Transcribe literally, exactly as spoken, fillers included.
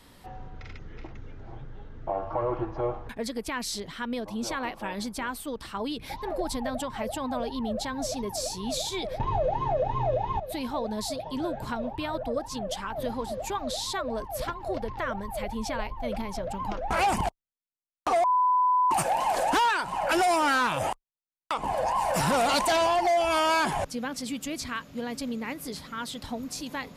好，靠右停车。而这个驾驶他没有停下来，反而是加速逃逸。那么过程当中还撞到了一名张姓的骑士。最后呢是一路狂飙躲警察，最后是撞上了仓库的大门才停下来。带你看一下状况。警方持续追查，原来这名男子他是通缉犯，